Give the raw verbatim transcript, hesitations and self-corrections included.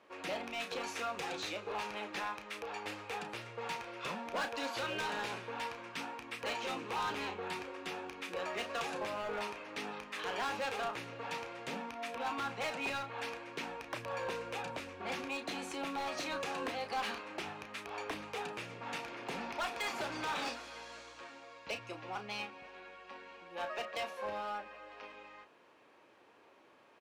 Let me kiss you, my Chevrolet. What is your name? Take your money. You're beautiful. I love you. You're my baby. Let me kiss you, my Chevrolet. What is your name? Take your money. You're beautiful.